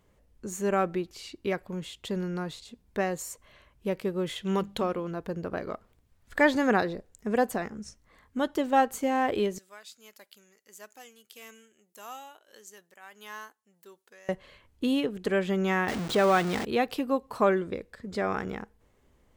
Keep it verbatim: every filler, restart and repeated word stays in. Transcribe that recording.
zrobić jakąś czynność bez jakiegoś motoru napędowego. W każdym razie, wracając, motywacja jest właśnie takim zapalnikiem do zebrania dupy i wdrożenia działania, jakiegokolwiek działania.